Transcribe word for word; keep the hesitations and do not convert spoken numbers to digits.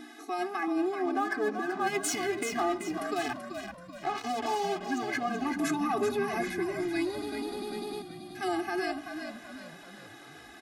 和马云，因为我当时我跟他的气非常奇特呀。然后就怎么说呢？他不说话，我都觉得他是水晶的唯一。看到他的。